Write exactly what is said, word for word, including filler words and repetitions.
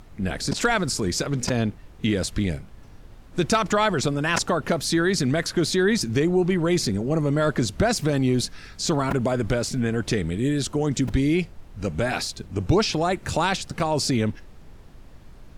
Next, it's Travis Lee, seven ten E S P N. The top drivers on the NASCAR Cup Series and Mexico Series, they will be racing at one of America's best venues, surrounded by the best in entertainment. It is going to be the best. The Busch Light Clash at the Coliseum.